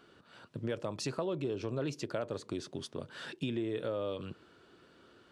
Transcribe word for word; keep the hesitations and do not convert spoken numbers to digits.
Например, там психология, журналистика, ораторское искусство или